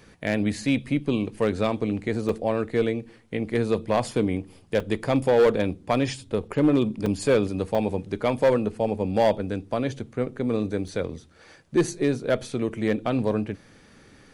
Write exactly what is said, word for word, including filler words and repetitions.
And we see people, for example, in cases of honor killing, in cases of blasphemy, that they come forward and punish the criminal themselves in the form of a, they come forward in the form of a mob and then punish the criminals themselves. This is absolutely an unwarranted